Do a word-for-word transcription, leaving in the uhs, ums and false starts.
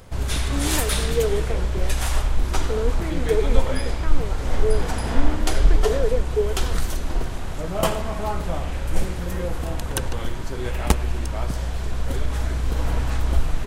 音乐音乐，我感觉可能是有点跟不上了，我会觉得有点聒噪。